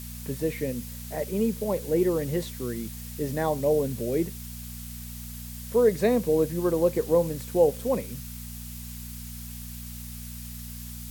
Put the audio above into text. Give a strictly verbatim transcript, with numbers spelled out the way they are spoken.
position at any point later in history is now null and void. For example, if you were to look at Romans twelve twenty,